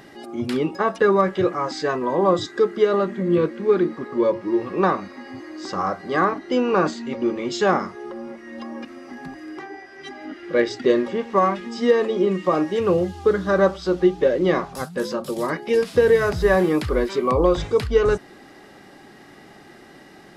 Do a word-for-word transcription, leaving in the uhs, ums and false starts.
ingin ada wakil ASEAN lolos ke Piala Dunia dua ribu dua puluh enam. Saatnya timnas Indonesia. Presiden FIFA Gianni Infantino berharap setidaknya ada satu wakil dari ASEAN yang berhasil lolos ke Piala